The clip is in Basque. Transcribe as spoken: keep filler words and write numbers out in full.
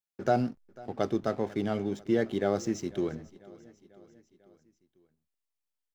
Bertan, jokatutako final guztiak irabazi zituen.